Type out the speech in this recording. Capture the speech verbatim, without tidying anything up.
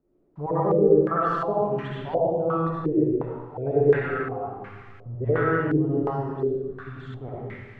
Moreover, our soldiers all known today by their God, and therein lies the wisdom to describe.